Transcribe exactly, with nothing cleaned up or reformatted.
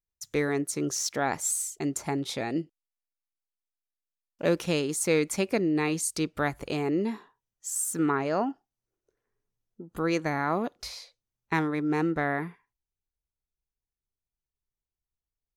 experiencing stress and tension. Okay, so take a nice deep breath in, smile, breathe out, and remember